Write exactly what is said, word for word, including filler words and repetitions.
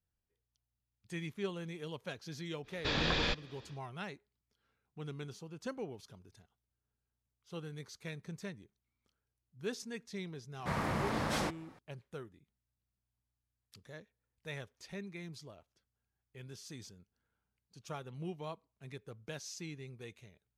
Did he feel any ill effects? Is he okay? Will he be able to go tomorrow night when the Minnesota Timberwolves come to town? So the Knicks can continue. This Knicks team is now forty-two and thirty. Okay? They have ten games left in this season to try to move up and get the best seeding they can.